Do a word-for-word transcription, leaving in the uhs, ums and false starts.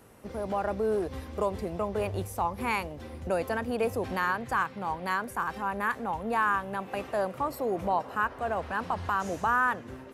อำเภอบอระบือรวมถึงโรงเรียนอีกสองแห่งโดยเจ้าหน้าที่ได้สูบน้ำจากหนองน้ำสาธารณะหนองยางนำไปเติมเข้าสู่บ่อพักระบบน้ำประปาหมู่บ้าน